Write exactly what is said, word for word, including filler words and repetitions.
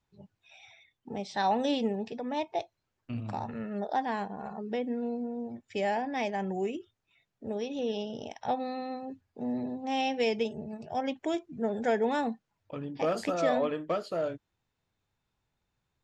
mười sáu nghìn ki lô mét đấy. Ừ. Còn nữa là bên phía này là núi. Núi thì ông ừ, nghe về đỉnh Olympus rồi đúng không? Hay Olympus, cái uh, trường Olympus uh,